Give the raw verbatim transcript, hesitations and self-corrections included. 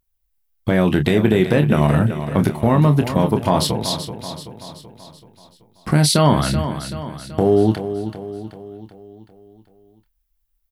by Elder David A. Bednar of the Quorum of the Twelve Apostles. Press on, hold,